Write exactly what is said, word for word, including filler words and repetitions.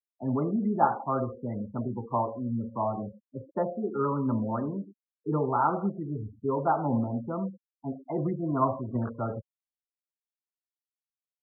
And when you do that hardest thing, some people call it eating the frog, especially early in the morning, it allows you to just build that momentum, and everything else is going to start to